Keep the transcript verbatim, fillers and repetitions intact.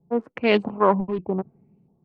Es que es rojo y tiene